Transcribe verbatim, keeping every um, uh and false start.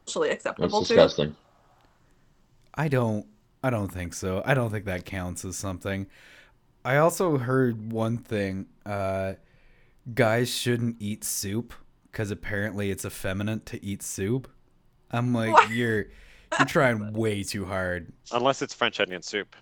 socially acceptable. That's disgusting. To. I don't. I don't think so. I don't think that counts as something. I also heard one thing. Uh, guys shouldn't eat soup because apparently it's effeminate to eat soup. I'm like, what? you're you're trying way too hard. Unless it's French onion soup.